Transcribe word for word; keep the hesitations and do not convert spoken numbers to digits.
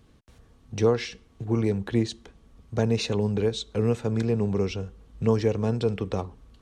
George William Crisp va néixer a Londres en una família nombrosa, nou germans en total.